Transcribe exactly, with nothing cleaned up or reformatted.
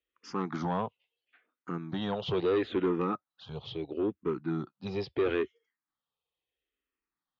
cinq juin, un brillant soleil se leva sur ce groupe de désespérés.